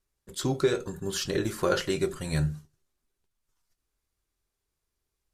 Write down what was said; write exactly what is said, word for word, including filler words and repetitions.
Zuge und muss schnell die Vorschläge bringen.